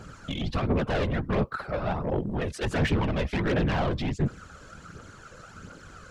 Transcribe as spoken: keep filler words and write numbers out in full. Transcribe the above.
You talk about that in your book. Uh, it's, it's actually one of my favorite analogies.